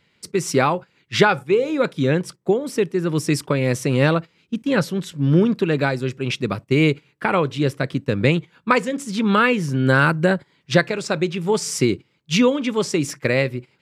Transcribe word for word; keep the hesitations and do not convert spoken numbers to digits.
especial, já veio aqui antes, com certeza vocês conhecem ela, e tem assuntos muito legais hoje pra gente debater. Carol Dias tá aqui também, mas antes de mais nada, já quero saber de você. De onde você escreve?